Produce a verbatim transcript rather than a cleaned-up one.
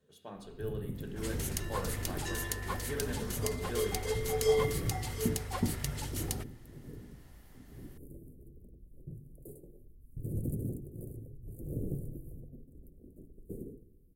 responsibility to do it, or vice versa. Given them the responsibility.